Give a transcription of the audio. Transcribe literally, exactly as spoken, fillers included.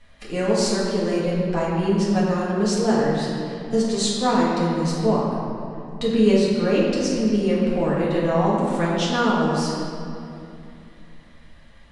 ill circulated by means of anonymous letters, as described in this book, to be as great as can be imported in all the French novels.